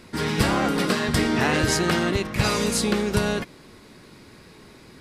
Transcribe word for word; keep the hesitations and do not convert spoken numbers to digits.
Hasn't it come to the